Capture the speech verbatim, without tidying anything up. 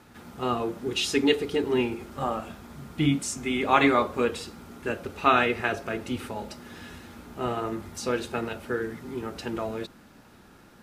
uh, which significantly uh, beats the audio output that the Pi has by default. Um, so I just found that for, you know, ten dollars.